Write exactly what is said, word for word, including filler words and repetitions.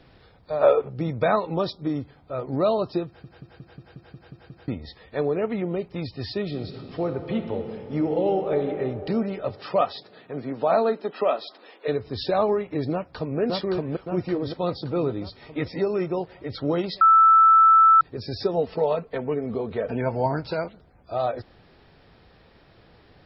uh, be must be uh, relative. And whenever you make these decisions for the people, you owe a, a duty of trust. And if you violate the trust, and if the salary is not commensurate not com with your responsibilities, it's illegal, it's waste, it's a civil fraud, and we're going to go get it. And you have warrants out? Uh,